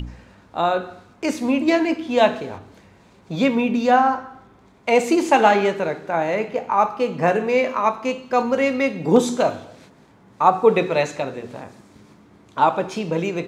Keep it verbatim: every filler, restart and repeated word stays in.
आ, इस मीडिया ने किया क्या? ये मीडिया ऐसी सलाहियत रखता है कि आपके घर में, आपके कमरे में घुसकर आपको डिप्रेस कर देता है। आप अच्छी भली